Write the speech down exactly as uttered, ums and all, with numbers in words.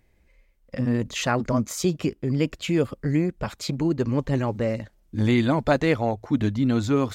Euh, Charles Dantzig, une lecture lue par Thibaut de Montalembert. Les lampadaires en cou de dinosaures